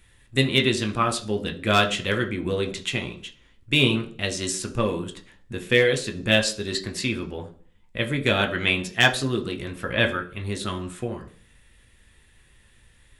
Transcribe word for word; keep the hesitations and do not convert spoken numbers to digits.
then it is impossible that God should ever be willing to change, being, as is supposed, the fairest and best that is conceivable. Every God remains absolutely and forever in his own form.